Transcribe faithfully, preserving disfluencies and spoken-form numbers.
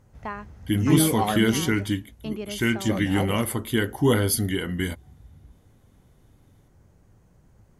Den Busverkehr stellt die, stellt die Regionalverkehr Kurhessen GmbH.